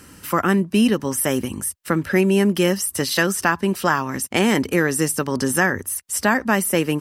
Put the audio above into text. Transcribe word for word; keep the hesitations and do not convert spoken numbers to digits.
For unbeatable savings, from premium gifts to show-stopping flowers and irresistible desserts, start by saving